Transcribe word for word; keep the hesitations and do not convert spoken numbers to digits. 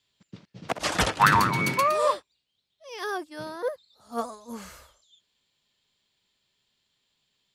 Ja, ja. Oh.